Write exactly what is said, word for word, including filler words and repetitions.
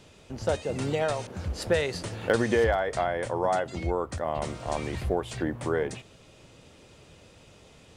in such a narrow space. Every day I, I arrive to work um, on the fourth Street Bridge.